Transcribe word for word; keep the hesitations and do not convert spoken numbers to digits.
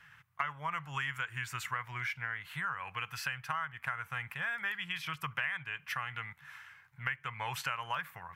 I want to believe that he's this revolutionary hero, but at the same time, you kind of think, eh, maybe he's just a bandit trying to make the most out of life for him.